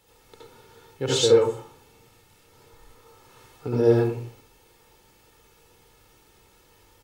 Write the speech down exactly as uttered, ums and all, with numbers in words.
yourself, and then